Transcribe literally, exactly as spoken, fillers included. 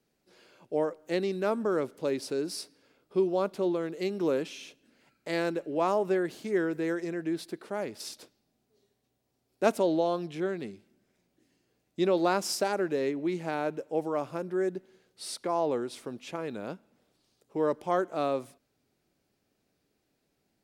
or any number of places who want to learn English, and while they're here, they are introduced to Christ. That's a long journey. You know, last Saturday, we had over a hundred scholars from China who are a part of